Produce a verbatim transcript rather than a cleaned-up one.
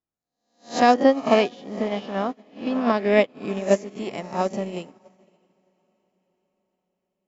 Shelton College International, Queen Margaret University and Pelton Link.